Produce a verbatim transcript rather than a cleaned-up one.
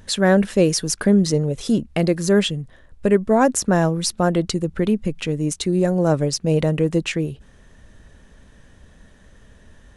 His round face was crimson with heat and exertion, but a broad smile responded to the pretty picture these two young lovers made under the tree.